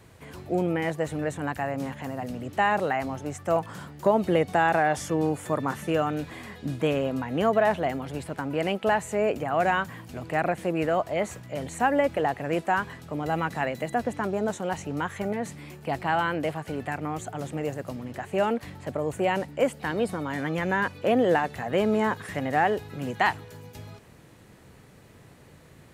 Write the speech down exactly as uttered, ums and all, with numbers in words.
Un mes de su ingreso en la Academia General Militar, la hemos visto completar su formación de maniobras, la hemos visto también en clase y ahora lo que ha recibido es el sable que la acredita como dama cadete. Estas que están viendo son las imágenes que acaban de facilitarnos a los medios de comunicación. Se producían esta misma mañana en la Academia General Militar.